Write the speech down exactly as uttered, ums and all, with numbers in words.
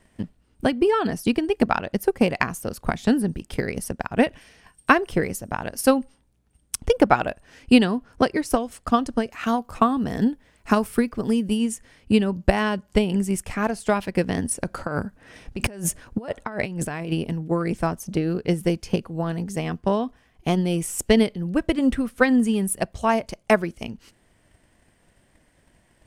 Like, be honest. You can think about it. It's okay to ask those questions and be curious about it. I'm curious about it. So think about it. You know, let yourself contemplate how common, how frequently these, you know, bad things, these catastrophic events occur. Because what our anxiety and worry thoughts do is they take one example and they spin it and whip it into a frenzy and apply it to everything.